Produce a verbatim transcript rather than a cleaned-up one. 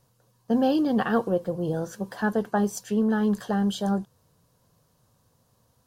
The main and outrigger wheels were covered by streamlined clamshell.